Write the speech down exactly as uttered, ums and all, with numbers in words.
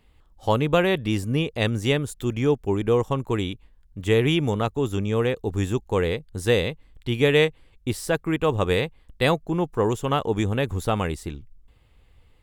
শনিবাৰে Disney M G M studio পৰিদৰ্শন কৰি জেৰী মোনাকো জুনিয়ৰে অভিযোগ কৰে যে টিগেৰে ইচ্ছাকৃতভাৱে তেওঁক কোনো প্ৰৰোচনা অবিহনে ঘুচা মাৰিছিল।